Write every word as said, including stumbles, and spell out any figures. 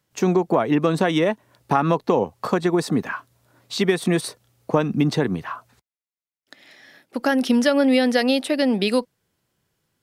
중국과 일본 사이에 반목도 커지고 있습니다. 씨비에스 뉴스 권민철입니다. 북한 김정은 위원장이 최근 미국